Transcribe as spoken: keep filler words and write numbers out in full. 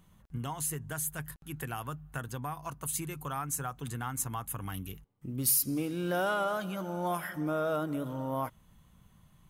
नौ से दस तक की तिलावत, तर्जमा और तफसीर कुरान सिरातुल जनान समात फरमाएंगे। बिस्मिल्लाहिर्रहमानिर्रहीम।